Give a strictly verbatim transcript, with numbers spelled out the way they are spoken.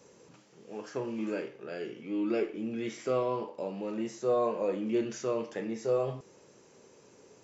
what song you like like you like English song or Malay song or Indian song Chinese song